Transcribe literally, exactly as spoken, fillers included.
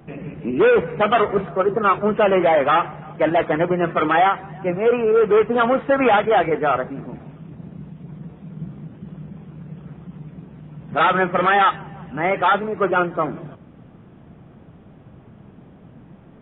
ये सब्र उसको इतना ऊंचा ले जाएगा कि अल्लाह के नबी ने फरमाया कि मेरी ये बेटियां मुझसे भी आगे आगे जा रही हूं। आपने फरमाया मैं एक आदमी को जानता हूं,